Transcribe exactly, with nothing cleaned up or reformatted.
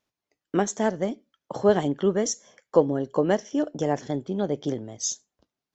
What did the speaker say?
Más tarde, juega en clubes como el Comercio y el Argentino de Quilmes.